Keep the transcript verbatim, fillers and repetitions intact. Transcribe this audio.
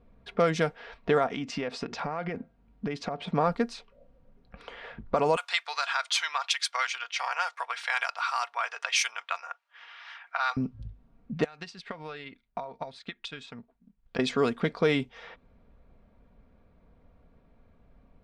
exposure. There are E T Fs that target these types of markets. But a lot of people that have too much exposure to China have probably found out the hard way that they shouldn't have done that. Um, now, this is probably, I'll, I'll skip to some these really quickly.